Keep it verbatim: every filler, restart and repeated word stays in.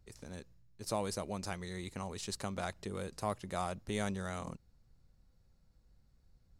And it, it's always that one time a year you can always just come back to it, talk to God, be on your own.